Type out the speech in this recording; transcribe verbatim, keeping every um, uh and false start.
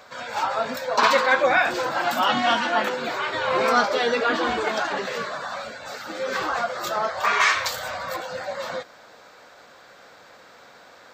काटो है